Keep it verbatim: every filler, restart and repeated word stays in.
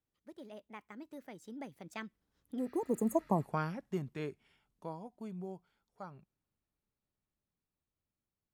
với tỷ lệ đạt tám mươi tư phẩy chín mươi bảy phần trăm. Nghị quyết về chính sách tài khóa tiền tệ có quy mô khoảng